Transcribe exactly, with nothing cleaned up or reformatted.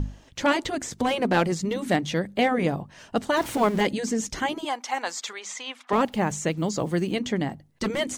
tried to explain about his new venture, Aereo, a platform that uses tiny antennas to receive broadcast signals over the internet. DeMint's